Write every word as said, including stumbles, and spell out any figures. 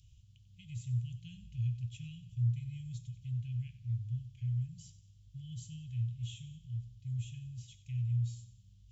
It is important to have the child continues to interact with both parents, more so than the issue of tuition schedules.